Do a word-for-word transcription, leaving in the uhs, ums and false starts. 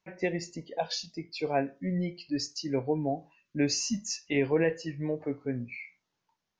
Caractéristique architecturale unique de style roman, le site est relativement peu connu.